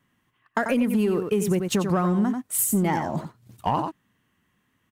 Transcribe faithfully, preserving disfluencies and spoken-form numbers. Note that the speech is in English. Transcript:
Our interview is with Jerome Snell. Ah.